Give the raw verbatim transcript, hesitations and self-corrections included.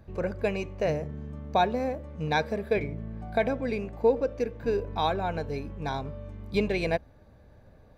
புறக்கணித்த பல நகர்கள் கடவுளின் கோபத்திற்கு ஆளானதை நாம் இன்றைய